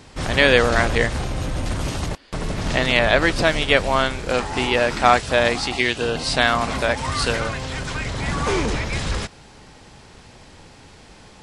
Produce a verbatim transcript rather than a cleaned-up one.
I knew they were around here. And yeah, every time you get one of the uh, cog tags, you hear the sound effect, so...